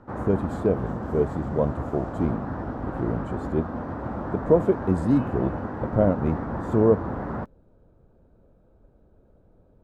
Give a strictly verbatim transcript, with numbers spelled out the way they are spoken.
thirty-seven, verses one to fourteen, if you're interested. The prophet Ezekiel apparently saw a